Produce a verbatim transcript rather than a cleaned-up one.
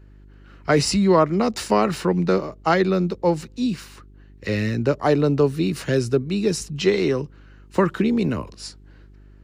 I see you are not far from the island of If, and the island of If has the biggest jail for criminals.